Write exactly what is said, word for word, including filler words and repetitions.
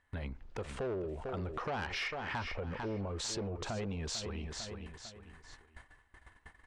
The fall and the crash happen almost simultaneously.